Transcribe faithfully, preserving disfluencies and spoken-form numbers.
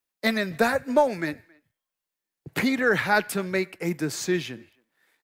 And in that moment, Peter had to make a decision.